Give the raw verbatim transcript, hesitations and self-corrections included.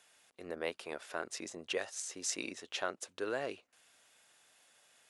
In the making of fancies and jests he sees a chance of delay.